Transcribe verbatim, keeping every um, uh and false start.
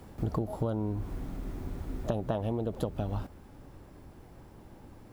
กูควรแต่งๆให้มันจบๆไปวะ